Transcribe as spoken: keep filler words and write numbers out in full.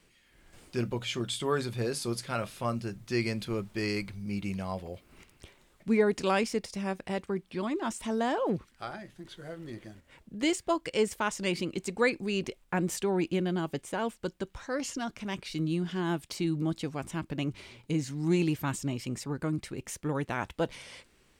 Did a book of short stories of his, so it's kind of fun to dig into a big, meaty novel. We are delighted to have Edward join us. Hello. Hi, thanks for having me again. This book is fascinating. It's a great read and story in and of itself, but the personal connection you have to much of what's happening is really fascinating. So we're going to explore that. But